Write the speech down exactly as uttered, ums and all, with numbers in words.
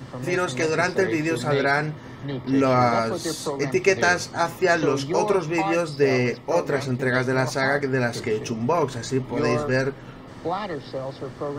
deciros que durante el vídeo saldrán las etiquetas hacia los otros vídeos de otras entregas de la saga de las que he hecho un box, así podéis ver